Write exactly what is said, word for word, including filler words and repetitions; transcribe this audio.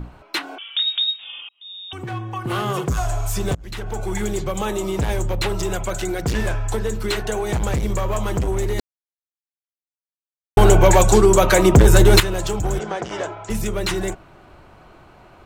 Sina pite poko uni bamani ninayo babonje na parking ajira content creator we ama imba wama njowere ono babakuru bakanipeza yose na jombo imagira hizi banjine